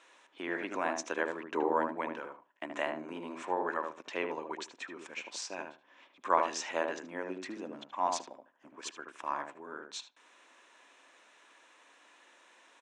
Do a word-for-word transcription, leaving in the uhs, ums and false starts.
Here he glanced at every door and window, and then, leaning forward over the table at which the two officials sat, he brought his head as nearly to them as possible and whispered five words.